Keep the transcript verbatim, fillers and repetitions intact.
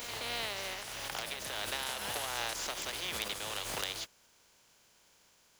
Okay, na kwa sasa hivi nimeona kuna